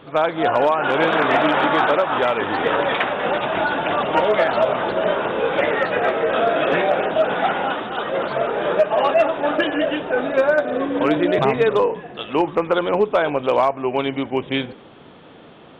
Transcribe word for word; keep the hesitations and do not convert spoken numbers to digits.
था कि हवा नरेंद्र मोदी जी की तरफ जा रही है। और इसीलिए ठीक है, तो लोकतंत्र में होता है, मतलब आप लोगों ने भी कोशिश